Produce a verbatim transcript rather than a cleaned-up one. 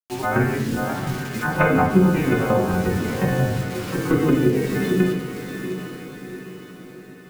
나쁜